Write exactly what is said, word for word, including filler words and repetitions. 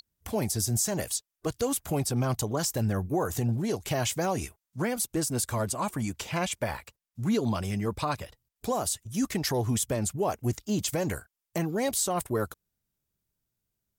points as incentives. But those points amount to less than their worth in real cash value. Ramps Business Cards offer you cash back, real money in your pocket. Plus, you control who spends what with each vendor. And Ramps software...